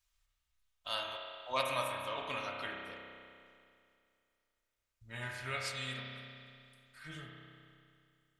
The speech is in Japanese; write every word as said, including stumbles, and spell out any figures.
あの、ごがつ末のやつは奥野さん来るって。珍しいの。来る。